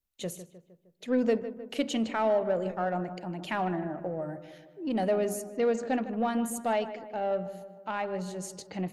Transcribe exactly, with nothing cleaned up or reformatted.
just threw the kitchen towel really hard on the on the counter, or, you know, there was there was kind of one spike of I was just kind of